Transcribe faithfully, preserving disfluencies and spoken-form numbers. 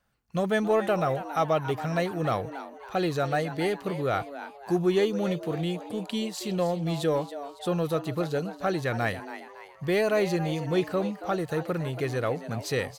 November दानाव आबाद दैखांनाय उनाव फालिजानाय बे फोर्बोआ गुबैयै मणिपुरनि कुकी-चिन-मिज' जनजातिफोरजों फालिजानाय बे रायजोनि मैखोम फालिथायफोरनि गेजेराव मोनसे।